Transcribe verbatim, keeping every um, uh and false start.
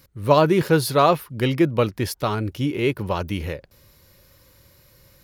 وادی خنژراف گلگت بلتستان کی ایک وادی ہے۔